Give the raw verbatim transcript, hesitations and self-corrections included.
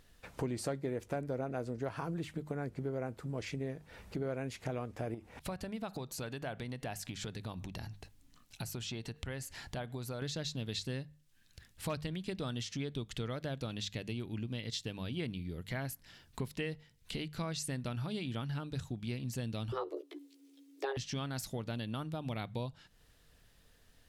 پلیسا گرفتن دارن از اونجا حملش میکنن که ببرن تو ماشین که ببرنش کلانتری. فاطمی و قدس‌زاده در بین دستگیر شدگان بودند. اسوسییتد پرس در گزارشش نوشته فاطمی که دانشجوی دکترا در دانشکده علوم اجتماعی نیویورک است، گفته که ای کاش زندان‌های ایران هم به خوبی این زندان‌ها بود. دانشجویان از خوردن نان و مربا